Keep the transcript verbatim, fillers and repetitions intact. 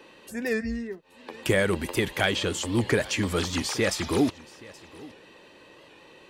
Quer obter caixas lucrativas de C S G O?